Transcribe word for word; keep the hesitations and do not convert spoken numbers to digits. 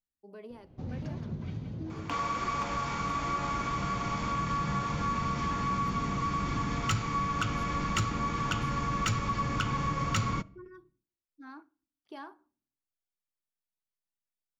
वो बढ़िया है, बढ़िया ना। हाँ, क्या?